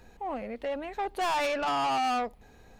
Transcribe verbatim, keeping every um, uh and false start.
โอ้ยนี่เต้ไม่เข้าใจหรอก